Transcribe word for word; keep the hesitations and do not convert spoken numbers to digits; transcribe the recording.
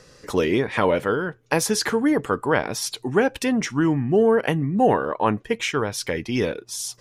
However, as his career progressed, Repton drew more and more on picturesque ideas.